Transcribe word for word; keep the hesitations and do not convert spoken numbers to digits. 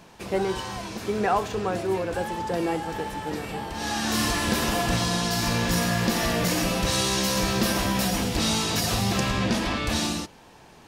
Kenn ich. Ging mir auch schon mal so, oder dass ich sich da hineinversetzen können hatte.